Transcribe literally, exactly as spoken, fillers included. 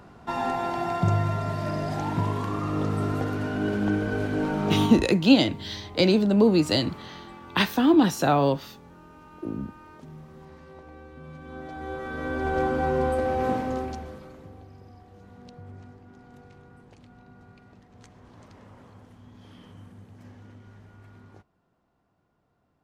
Again, and even the movies. And I found myself